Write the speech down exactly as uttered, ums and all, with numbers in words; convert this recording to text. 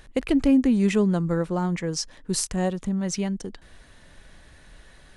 It contained the usual number of loungers, who stared at him as he entered.